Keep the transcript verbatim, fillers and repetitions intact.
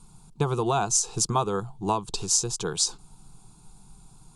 Nevertheless, his mother loved his sisters.